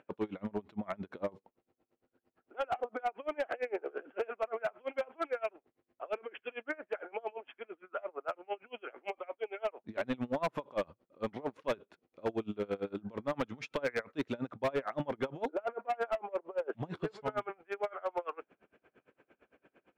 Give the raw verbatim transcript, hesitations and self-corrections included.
يا طويل العمر وأنت ما عندك أرض. لا العرب يعطوني الحين، العرب يعطوني يعطوني أرض، أنا بشتري بيت يعني ما مو مشكلة الأرض، الأرض موجودة، الحكومة تعطيني أرض. يعني الموافقة انرفضت أو البرنامج مش طايع يعطيك لأنك بايع عمر قبل؟ لا أنا بايع عمر بس. ما يخص من ديوان عمر.